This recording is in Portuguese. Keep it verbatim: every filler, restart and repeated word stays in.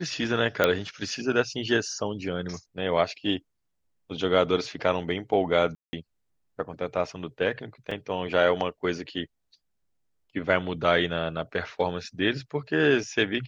Precisa, né, cara? A gente precisa dessa injeção de ânimo, né? Eu acho que os jogadores ficaram bem empolgados com a contratação do técnico, né? Então já é uma coisa que, que vai mudar aí na, na performance deles, porque você vê que